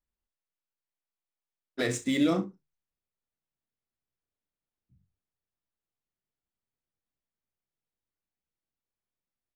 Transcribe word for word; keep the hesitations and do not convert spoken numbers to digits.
El estilo,